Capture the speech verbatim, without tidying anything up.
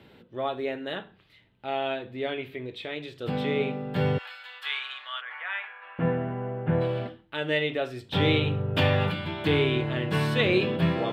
right at the end there. Uh, the only thing that changes, does G, D, E minor again, and then he does his G, D, and C.